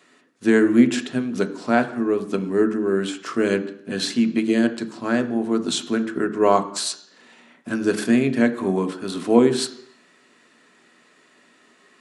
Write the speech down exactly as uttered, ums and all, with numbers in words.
There reached him the clatter of the murderer's tread as he began to climb over the splintered rocks, and the faint echo of his voice